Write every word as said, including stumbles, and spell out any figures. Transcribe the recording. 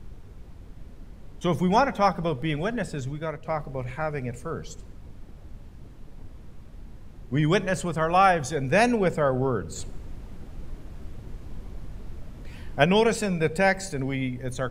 So if we want to talk about being witnesses, we've got to talk about having it first. We witness with our lives and then with our words. And notice in the text, and we it's our